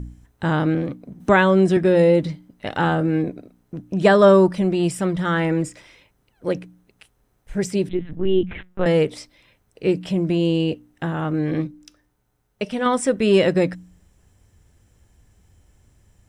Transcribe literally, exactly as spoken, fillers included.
Um, browns are good. Um, yellow can be sometimes like perceived as weak, but it can be, um, it can also be a good